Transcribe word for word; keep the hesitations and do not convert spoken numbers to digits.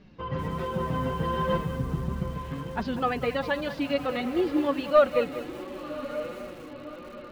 A sus noventa y dos años sigue con el mismo vigor que el